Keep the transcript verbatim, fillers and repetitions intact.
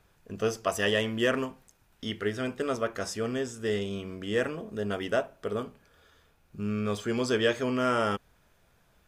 Entonces pasé allá invierno. Y precisamente en las vacaciones de invierno, de Navidad, perdón, nos fuimos de viaje a una,